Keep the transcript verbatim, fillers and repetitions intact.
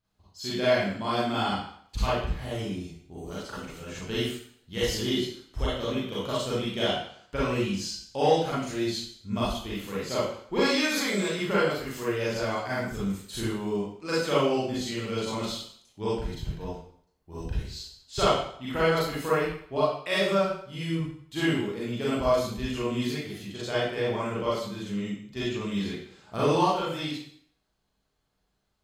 Sudan, Myanmar, Taipei. Oh, that's controversial beef. Yes, it is. Puerto Rico, Costa Rica, Belize. All countries must be free. So we're using the Ukraine must be free as our anthem to let's go all this universe on us. World peace, people. World peace. So, Ukraine must be free. Whatever you do, and you're going to buy some digital music, if you just out there wanted to buy some digital, digital music, a lot of these